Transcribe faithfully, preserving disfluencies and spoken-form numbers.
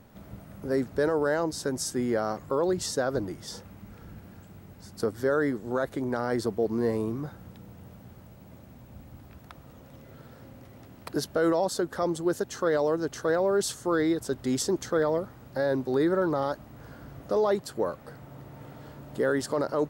They've been around since the uh, early seventies. It's a very recognizable name. This boat also comes with a trailer. The trailer is free. It's a decent trailer, and believe it or not, the lights work. Gary's going to open